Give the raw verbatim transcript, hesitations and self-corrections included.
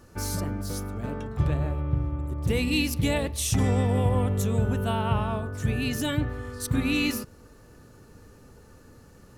Sense threadbare. The days get shorter without reason. Squeeze